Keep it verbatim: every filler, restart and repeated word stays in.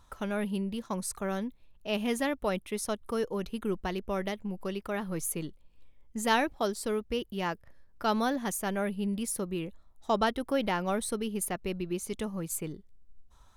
খনৰ হিন্দী সংস্কৰণ এহেজাৰ পঁইত্ৰিছতকৈ অধিক ৰূপালী পৰ্দাত মুকলি কৰা হৈছিল, যাৰ ফলস্বৰূপে ইয়াক কমল হাসানৰ হিন্দী ছবিৰ সবাতোকৈ ডাঙৰ ছবি হিচাপে বিবেচিত হৈছিল।